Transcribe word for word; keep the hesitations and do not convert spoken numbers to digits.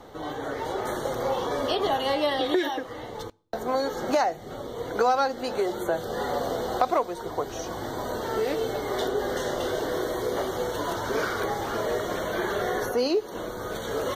Я. Голова двигается. Попробуй, если хочешь. See?